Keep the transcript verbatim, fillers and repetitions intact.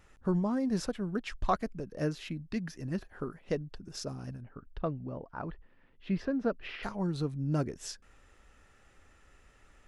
Her mind is such a rich pocket that as she digs in it, her head to the side and her tongue well out, she sends up showers of nuggets.